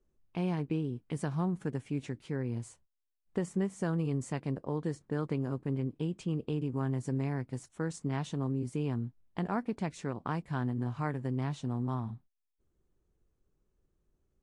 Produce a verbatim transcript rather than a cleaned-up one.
A I B is a home for the future curious. The Smithsonian's second oldest building opened in eighteen eighty-one as America's first national museum, an architectural icon in the heart of the National Mall.